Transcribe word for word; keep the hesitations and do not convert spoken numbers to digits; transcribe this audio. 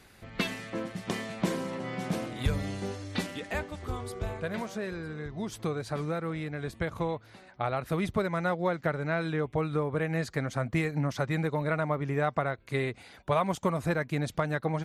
Tenemos el gusto de saludar hoy en el espejo al arzobispo de Managua, el cardenal Leopoldo Brenes, que nos atiende con gran amabilidad para que podamos conocer aquí en España cómo